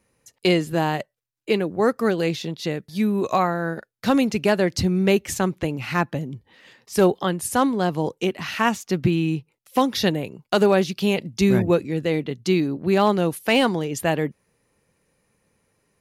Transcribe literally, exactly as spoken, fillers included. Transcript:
is that in a work relationship, you are coming together to make something happen. So on some level, it has to be functioning. Otherwise, you can't do right. what you're there to do. We all know families that are